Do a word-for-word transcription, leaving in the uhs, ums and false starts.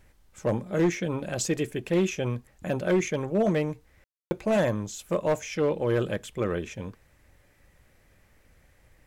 from ocean acidification and ocean warming to plans for offshore oil exploration.